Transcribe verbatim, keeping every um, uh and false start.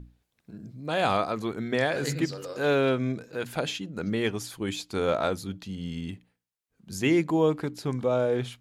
Naja, also im Meer, es gibt Algensalat. ähm, äh, verschiedene Meeresfrüchte, also die Seegurke zum Beispiel.